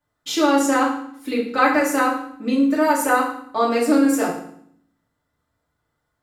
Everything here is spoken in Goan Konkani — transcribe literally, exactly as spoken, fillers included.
मिशो आसा, फ्लिपकार्ट आसा, मिंत्रा आसा, अमेझॉन आसा.